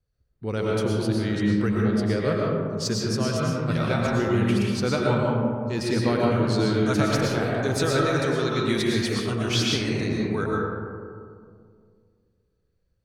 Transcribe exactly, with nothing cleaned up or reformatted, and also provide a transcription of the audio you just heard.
whatever tools that you're using to bring them all together and synthesize them. I think that's really interesting. So that one is, you know, by going with Zoom, text to camera. It's a, I think it's a really good use case for understanding where